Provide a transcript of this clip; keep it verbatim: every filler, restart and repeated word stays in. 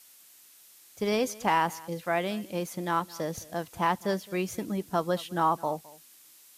Today's task is writing a synopsis of Tata's recently published novel.